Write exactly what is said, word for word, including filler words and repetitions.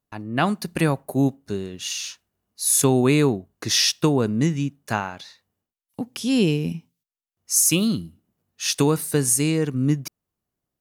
Ah, não te preocupes, sou eu que estou a meditar. O quê? Sim, estou a fazer meditação.